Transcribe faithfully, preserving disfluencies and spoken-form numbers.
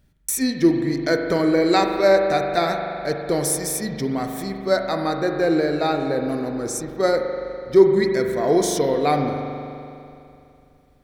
Si dzogoe etɔ̃ le la ƒe tata etɔ̃ si si dzomafi ƒe amadede le la le nɔnɔme si ƒe dzogoe eveawo sɔ la me.